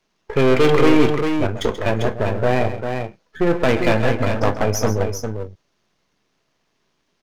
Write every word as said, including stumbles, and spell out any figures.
เธอเร่งรีบหลังจบการนัดหมายแรกเพื่อไปการนัดหมายต่อไปเสมอ